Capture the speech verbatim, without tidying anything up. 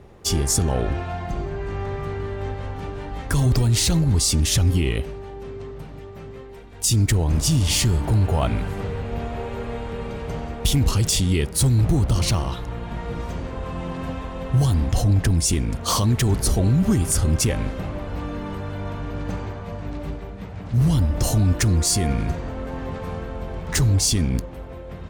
写字楼，高端商务型商业，精装艺舍公馆，品牌企业总部大厦，万通中心，杭州从未曾见。万通中心，中心